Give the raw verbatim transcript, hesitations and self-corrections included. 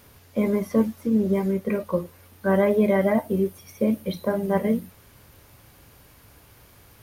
Hemezortzi mila metroko garaierara iritsi zen estandarren